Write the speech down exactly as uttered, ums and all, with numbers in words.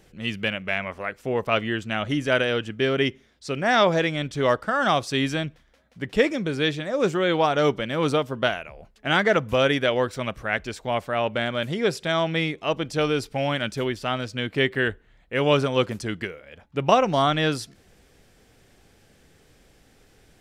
He's been at Bama for like four or five years now. He's out of eligibility. So now heading into our current offseason, the kicking position, it was really wide open. It was up for battle. And I got a buddy that works on the practice squad for Alabama, and he was telling me up until this point, until we signed this new kicker, it wasn't looking too good. The bottom line is,